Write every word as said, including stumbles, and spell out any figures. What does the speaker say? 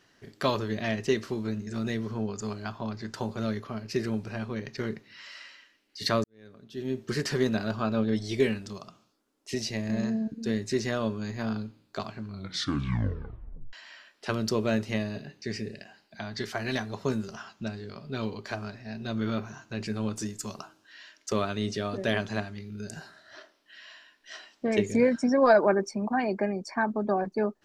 告诉别人，哎，这部分你做，那部分我做，然后就统合到一块儿，这种不太会，就是就小组作业嘛，就因为不是特别难的话，那我就一个人做。之前、嗯、对之前我们像搞什么设计，他们做半天就是啊，就反正两个混子了，那就那我看半天，那没办法，那只能我自己做了，做完了一交，带上他俩名字。对，这个、其实其实我我的情况也跟你差不多，就